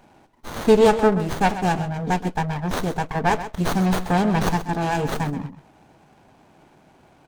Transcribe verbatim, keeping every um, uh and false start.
Siriako gizartearen aldaketa nagusietako bat gizonezkoen masakarrea izan da.